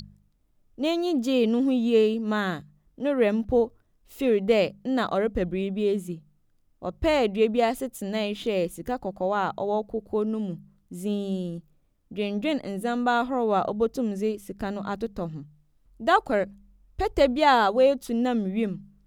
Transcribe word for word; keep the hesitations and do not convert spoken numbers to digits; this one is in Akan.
N'ani gyee ne ho yie maa ne werɛ mpo firi dɛ na ɔrepɛ biribi ezi. Ɔpɛɛ dua bi ase tenae hwɛɛ sika kɔkɔɔ a ɔwɔ kukuo no mu zinn, dwendwen ndzɛmba ahorow a obotum dze sika no atotɔ ho. Da kor, pɛtɛ bi a woetu nam wim